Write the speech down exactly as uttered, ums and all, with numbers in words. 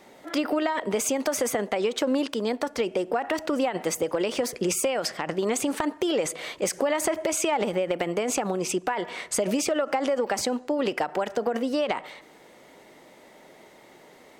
Matrícula de ciento sesenta y ocho mil quinientos treinta y cuatro estudiantes de colegios, liceos, jardines infantiles, escuelas especiales de dependencia municipal, Servicio Local de Educación Pública, Puerto Cordillera,